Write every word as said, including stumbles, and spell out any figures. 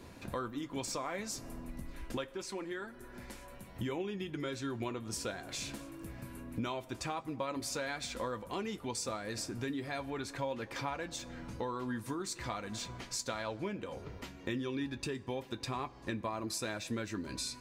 are of equal size, like this one here, you only need to measure one of the sash. Now if the top and bottom sash are of unequal size, then you have what is called a cottage or a reverse cottage style window. And you'll need to take both the top and bottom sash measurements.